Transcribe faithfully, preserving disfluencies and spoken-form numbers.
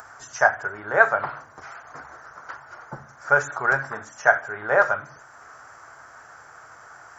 chapter eleven, First Corinthians chapter eleven,